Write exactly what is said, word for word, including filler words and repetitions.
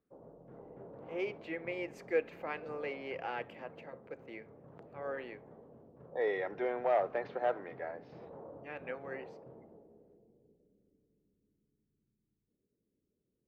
Hey Jimmy, it's good to finally uh, catch up with you. How are you? Hey, I'm doing well. Thanks for having me, guys. Yeah, no worries.